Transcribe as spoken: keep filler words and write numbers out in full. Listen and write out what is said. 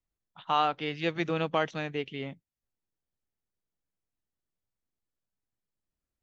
हाँ, केजीएफ भी दोनों पार्ट्स मैंने देख लिए हैं।